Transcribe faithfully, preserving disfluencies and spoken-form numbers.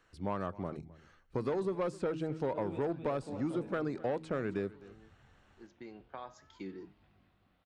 is Monarch Money. For those of us searching for a robust, user-friendly alternative, is being prosecuted